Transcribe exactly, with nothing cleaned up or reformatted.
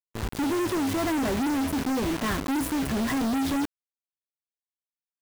其中最说到的因为自己脸大，公司曾派医生